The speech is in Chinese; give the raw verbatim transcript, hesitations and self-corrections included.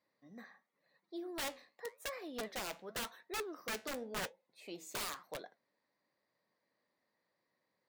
呢，因为他再也找不到任何动物去吓唬了。